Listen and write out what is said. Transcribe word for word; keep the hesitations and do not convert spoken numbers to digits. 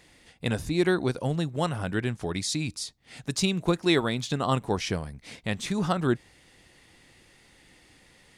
in a theater with only one hundred forty seats. The team quickly arranged an encore showing, and two hundred